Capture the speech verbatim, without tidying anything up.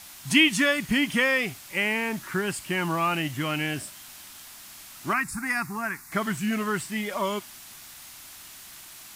D J P K and Chris Camerani joining us. Writes for The Athletic, covers the University of